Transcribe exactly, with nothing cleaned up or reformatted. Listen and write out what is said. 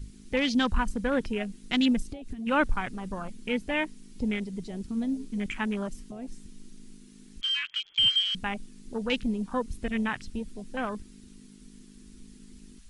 There is no possibility of any mistake on your part, my boy, is there? Demanded the gentleman in a tremulous voice. By awakening hopes that are not to be fulfilled.